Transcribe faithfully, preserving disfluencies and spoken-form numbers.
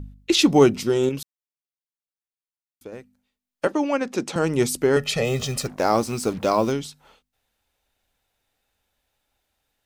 It's your boy Dreams. Ever wanted to turn your spare change into thousands of dollars?